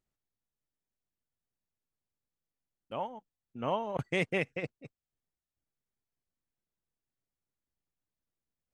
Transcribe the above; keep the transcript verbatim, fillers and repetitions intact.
No, no.